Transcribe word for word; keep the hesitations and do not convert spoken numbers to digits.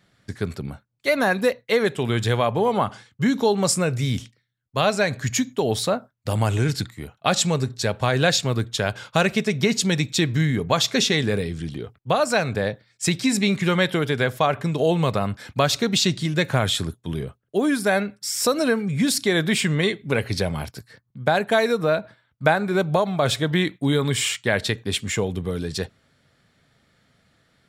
sıkıntı mı? Genelde evet oluyor cevabım ama büyük olmasına değil. Bazen küçük de olsa damarları tıkıyor. Açmadıkça, paylaşmadıkça, harekete geçmedikçe büyüyor. Başka şeylere evriliyor. Bazen de sekiz bin kilometre ötede farkında olmadan başka bir şekilde karşılık buluyor. O yüzden sanırım yüz kere düşünmeyi bırakacağım artık. Berkay'da da bende de bambaşka bir uyanış gerçekleşmiş oldu böylece.